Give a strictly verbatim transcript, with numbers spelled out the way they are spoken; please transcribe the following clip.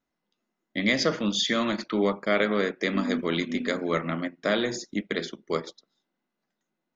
En esa función estuvo a cargo de temas de políticas gubernamentales y presupuestos.